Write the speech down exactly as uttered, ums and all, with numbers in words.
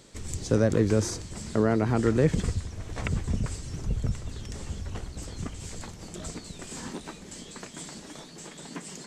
So that leaves us around one hundred left.